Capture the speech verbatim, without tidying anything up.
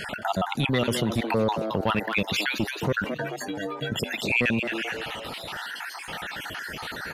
uh, emails from people wanting to get the show support.